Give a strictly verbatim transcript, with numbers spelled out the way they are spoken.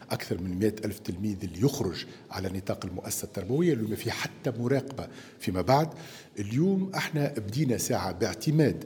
أكثر من مئة ألف تلميذ اللي يخرج على نطاق المؤسسة التربوية اللي فيها حتى مراقبة فيما بعد. اليوم احنا بدينا ساعة باعتماد